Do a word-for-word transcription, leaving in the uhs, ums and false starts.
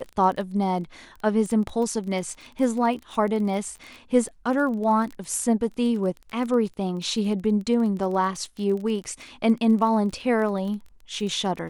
thought of Ned, of his impulsiveness, his light-heartedness, his utter want of sympathy with everything she had been doing the last few weeks, and involuntarily she shuddered.